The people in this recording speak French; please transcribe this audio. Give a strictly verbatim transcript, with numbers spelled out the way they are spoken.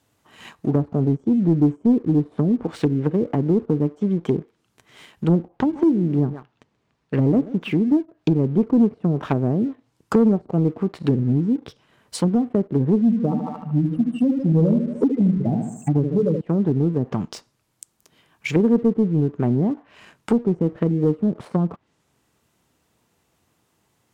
ou lorsqu'on décide de baisser le son pour se livrer à d'autres activités. Donc pensez-y bien, la lassitude et la déconnexion au travail, comme lorsqu'on écoute de la musique, sont en fait les résultats d'une culture qui donne une place à la violation de nos attentes. Je vais le répéter d'une autre manière pour que cette réalisation s'ancre